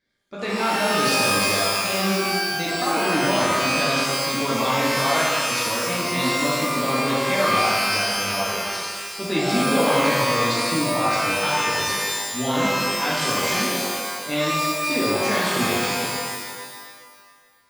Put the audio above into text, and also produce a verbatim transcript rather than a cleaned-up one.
But they've not done those studies yet, and they probably won't because people are buying a product, it's working, and most people don't really care about exactly how it works. But they do go on to propose two possible pathways. One, absorption, and two, transformation.